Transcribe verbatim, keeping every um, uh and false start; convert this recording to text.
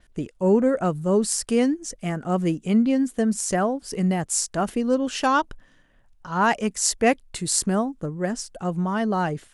The odor of those skins and of the Indians themselves in that stuffy little shop, I expect to smell the rest of my life.